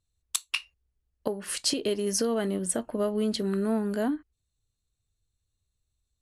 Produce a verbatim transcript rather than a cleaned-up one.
Obufuki erizooba nibuza kuba bwingi munonga.